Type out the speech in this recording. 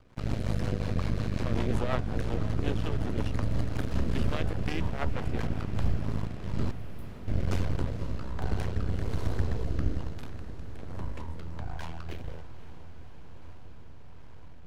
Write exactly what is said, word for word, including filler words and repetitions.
Aber wie gesagt, also mir ist schon wirklich. Ich meinte den Nahverkehr.